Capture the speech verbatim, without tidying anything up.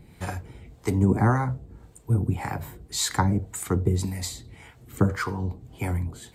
Uh, the new era where we have Skype for Business virtual hearings.